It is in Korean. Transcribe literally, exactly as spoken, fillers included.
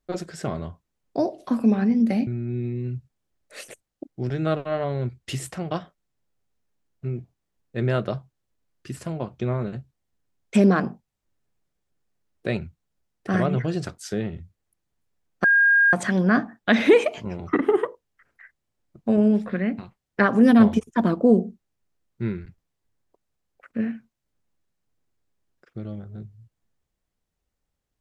카자흐스탄 않아. 어? 아, 그럼 아닌데. 음, 우리나라랑 비슷한가? 음, 애매하다. 비슷한 것 같긴 하네. 대만. 땡. 아니야. 대만은 훨씬 작지. 아, 장나? 어, 어, 그래? 아, 나 우리나라랑 어, 비슷하다고? 음. 그래. 그러면은